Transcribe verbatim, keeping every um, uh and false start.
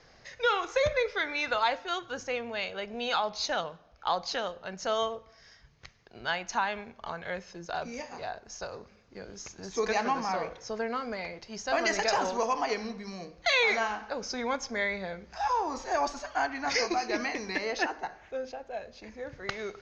No, same thing for me though. I feel the same way. Like me, I'll chill. I'll chill until my time on Earth is up. Yeah. Yeah. So you know, it's, it's so good they are not the married. Soul. So they're not married. He said when, when they get old. Hey. Oh, so you want to marry him? Oh, say, what's the same? I do not so bad. Men there. Shut up. So shut up. She's here for you.